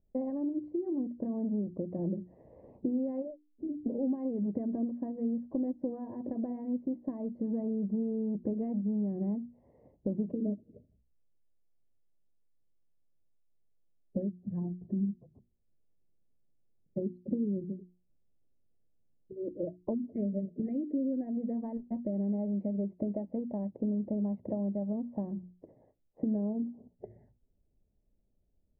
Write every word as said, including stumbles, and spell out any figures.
ela não tinha muito para onde ir, coitada. E aí o marido, tentando fazer isso, começou a, a trabalhar nesses sites aí de pegadinha, né? Eu vi que ele foi rápido, foi destruído. É, Ou seja, nem tudo na vida vale a pena, né? A gente às vezes tem que aceitar que não tem mais para onde avançar. Senão,